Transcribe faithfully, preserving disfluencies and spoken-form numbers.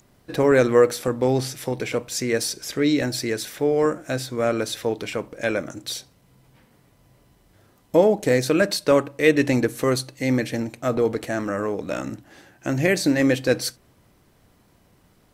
The tutorial works for both Photoshop C S three and C S four as well as Photoshop Elements. Okay, so let's start editing the first image in Adobe Camera Raw then. And here's an image that's